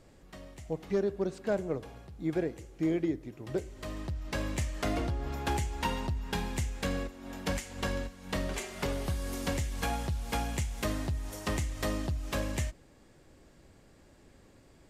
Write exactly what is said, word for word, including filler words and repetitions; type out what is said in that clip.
ഒട്ടേറെ പുരസ്കാരങ്ങളും ഇവരെ തേടിയെത്തിയിട്ടുണ്ട്.